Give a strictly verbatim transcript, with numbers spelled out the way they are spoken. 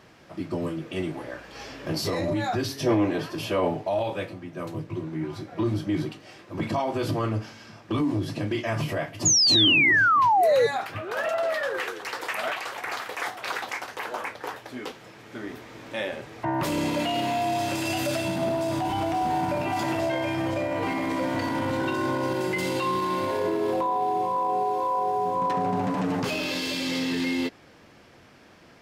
be going anywhere. And so we, this tune is to show all that can be done with blues music, blues music. And we call this one, Blues Can Be Abstract Too. Yeah! Alright. One, two, three, and...